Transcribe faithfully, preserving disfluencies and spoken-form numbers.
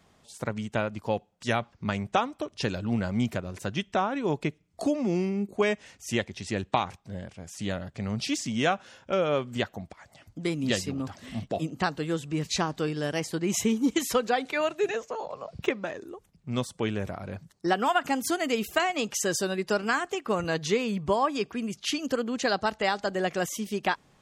nostra vita di coppia. Ma intanto c'è la luna amica dal Sagittario che comunque, sia che ci sia il partner, sia che non ci sia, uh, vi accompagna. Benissimo. Vi aiuta un po'. Intanto io ho sbirciato il resto dei segni e so già in che ordine sono. Che bello. Non spoilerare. La nuova canzone dei Phoenix sono ritornati con J-Boy e quindi ci introduce alla parte alta della classifica.